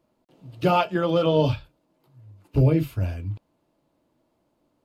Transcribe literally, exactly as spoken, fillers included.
got your little boyfriend